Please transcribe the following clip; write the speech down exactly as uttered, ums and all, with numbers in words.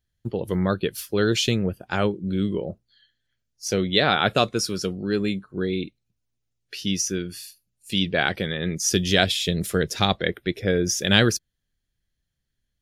of a market flourishing without Google. So yeah, I thought this was a really great piece of feedback and, and suggestion for a topic because, and I respect